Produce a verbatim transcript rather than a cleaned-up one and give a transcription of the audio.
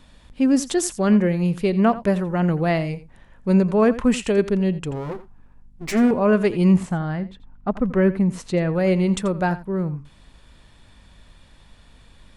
He was just wondering if he had not better run away, when the boy pushed open a door, drew Oliver inside, up a broken stairway and into a back room.